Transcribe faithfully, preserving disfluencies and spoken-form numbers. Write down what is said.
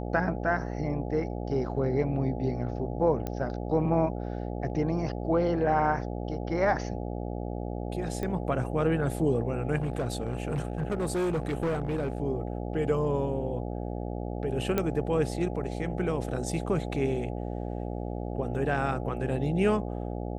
tanta gente que juegue muy bien al fútbol? O sea, ¿cómo tienen escuelas? ¿Qué, qué hacen? ¿Qué hacemos para jugar bien al fútbol? Bueno, no es mi caso, ¿eh? Yo, no, yo no soy de los que juegan bien al fútbol, pero, pero yo lo que te puedo decir, por ejemplo, Francisco, es que cuando era, cuando era niño